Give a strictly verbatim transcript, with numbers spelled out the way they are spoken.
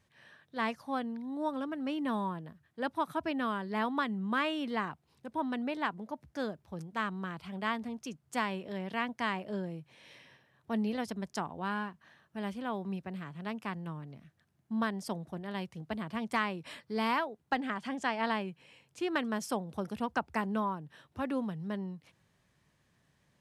หลายคนง่วงแล้วมันไม่นอนอ่ะแล้วพอเข้าไปนอนแล้วมันไม่หลับแล้วพอมันไม่หลับมันก็เกิดผลตามมาทางด้านทั้งจิตใจเอ่ยร่างกายเอ่ยวันนี้เราจะมาเจาะว่าเวลาที่เรามีปัญหาทางด้านการนอนเนี่ยมันส่งผลอะไรถึงปัญหาทางใจแล้วปัญหาทางใจอะไรที่มันมาส่งผลกระทบกับการนอนเพราะดูเหมือนมัน